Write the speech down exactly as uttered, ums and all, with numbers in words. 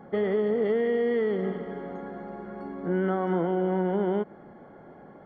नमो